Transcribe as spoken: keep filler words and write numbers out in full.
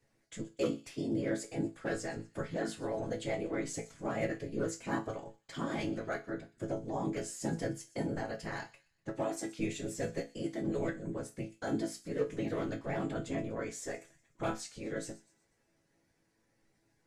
to eighteen years in prison for his role in the January sixth riot at the U S Capitol, tying the record for the longest sentence in that attack. The prosecution said that Ethan Norton was the undisputed leader on the ground on January sixth. Prosecutors